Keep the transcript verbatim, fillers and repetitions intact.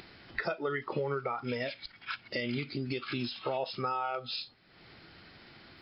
cutlery corner dot net, and you can get these frost knives